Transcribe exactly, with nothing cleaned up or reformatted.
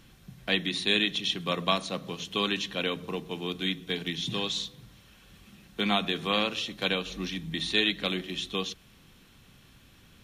ai bisericii și bărbați apostolici care au propovăduit pe Hristos în adevăr și care au slujit Biserica lui Hristos